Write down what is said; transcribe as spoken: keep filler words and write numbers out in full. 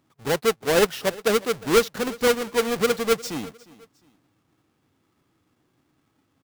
গত কয়েক সপ্তাহে তো বেশ খানিকটা ওজন কমিয়ে ফেলেছে দেখছি।